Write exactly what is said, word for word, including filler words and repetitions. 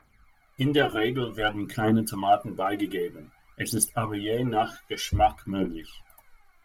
In der Regel werden keine Tomaten beigegeben, es ist aber je nach Geschmack möglich.